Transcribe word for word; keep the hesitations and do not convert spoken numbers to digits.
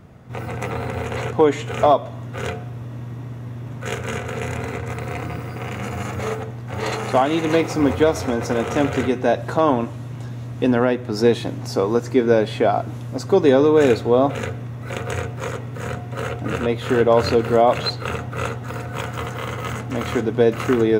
pushed up. So I need to make some adjustments and attempt to get that cone in the right position. So let's give that a shot. Let's go the other way as well. And make sure it also drops. Make sure the bed truly is